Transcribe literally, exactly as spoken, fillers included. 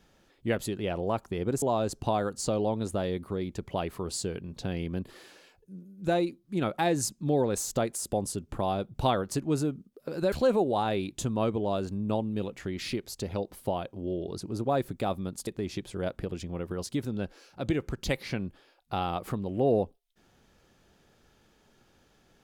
you're absolutely out of luck there. But it's as Pirates so long as they agree to play for a certain team. And they, you know, as more or less state-sponsored pri- pirates, it was a, a clever way to mobilise non-military ships to help fight wars. It was a way for governments to get these ships are out pillaging, whatever else, give them the, a bit of protection uh, from the law.